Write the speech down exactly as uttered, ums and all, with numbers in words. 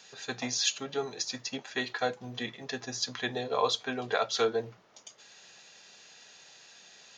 Für dieses Studium ist die Teamfähigkeit und die interdisziplinäre Ausbildung der Absolventen